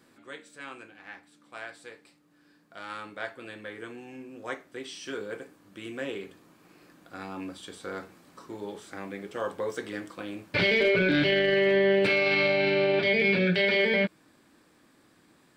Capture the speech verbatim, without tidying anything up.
Great sounding axe, classic. Um, back when they made them like they should be made. Um, it's just a cool sounding guitar. Both again clean.